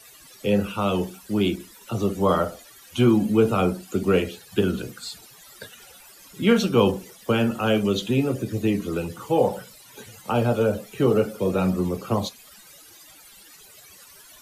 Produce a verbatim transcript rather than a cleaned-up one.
in how we, as it were, do without the great buildings. Years ago, when I was Dean of the Cathedral in Cork, I had a curate called Andrew McCross.